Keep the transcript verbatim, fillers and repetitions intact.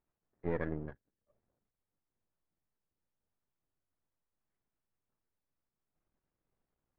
era linda.